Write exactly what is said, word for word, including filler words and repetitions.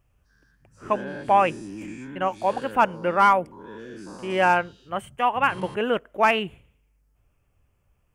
không point thì nó có một cái phần draw thì uh, nó sẽ cho các bạn một cái lượt quay